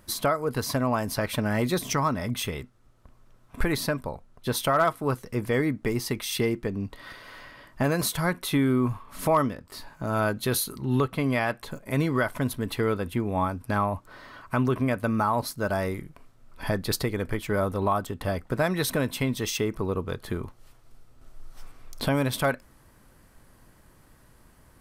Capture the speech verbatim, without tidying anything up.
start with the centerline section, and I just draw an egg shape. Pretty simple. Just start off with a very basic shape and and then start to form it. Uh, just looking at any reference material that you want. Now, I'm looking at the mouse that I had just taken a picture of, the Logitech, but I'm just going to change the shape a little bit too. So I'm going to start